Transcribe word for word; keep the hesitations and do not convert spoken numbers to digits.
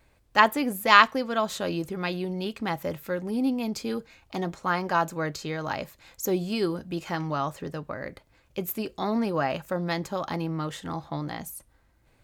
That's exactly what I'll show you through my unique method for leaning into and applying God's word to your life so you become well through the word. It's the only way for mental and emotional wholeness.